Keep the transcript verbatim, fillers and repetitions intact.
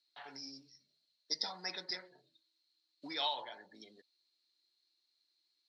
Japanese, it don't make a difference. We all got to be in this.